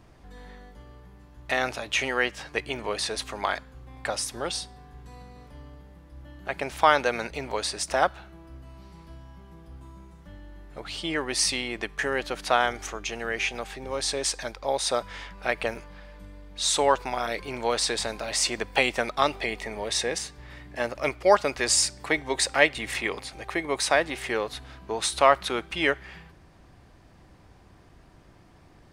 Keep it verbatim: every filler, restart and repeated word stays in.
and I generate the invoices for my customers. I can find them in Invoices tab. So here we see the period of time for generation of invoices, and also I can sort my invoices and I see the paid and unpaid invoices. And important is QuickBooks I D field. The QuickBooks I D field will start to appear